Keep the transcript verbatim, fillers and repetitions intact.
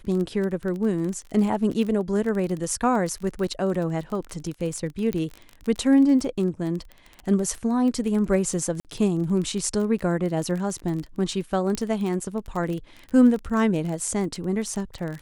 being cured of her wounds, and having even obliterated the scars with which Odo had hoped to deface her beauty, returned into England, and was flying to the embraces of the king whom she still regarded as her husband, when she fell into the hands of a party whom the primate had sent to intercept her.